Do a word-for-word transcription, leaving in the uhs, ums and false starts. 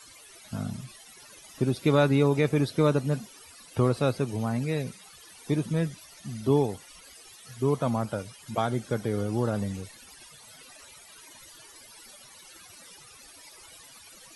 हाँ, फिर उसके बाद ये हो गया। फिर उसके बाद अपने थोड़ा सा ऐसे घुमाएंगे, फिर उसमें दो दो टमाटर बारीक कटे हुए वो डालेंगे।